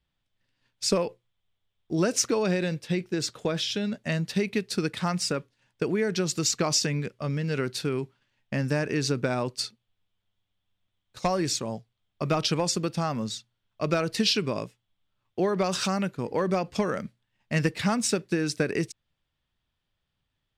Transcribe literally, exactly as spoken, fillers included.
So let's go ahead and take this question and take it to the concept that we are just discussing a minute or two, and that is about Klal Yisrael, about Shavuos B'Tammuz, about a Tisha B'Av, or about Hanukkah, or about Purim. And the concept is that it's